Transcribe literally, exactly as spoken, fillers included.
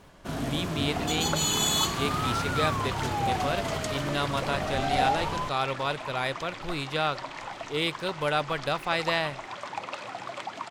में मेद नेईं ही जे किश गै हफ्ते छुट्टियें पर इन्ना मता चलने आह्‌ला इक कारोबार कराए पर थ्होई जाग। एह् इक बड़ा बड्डा फायदा ऐ।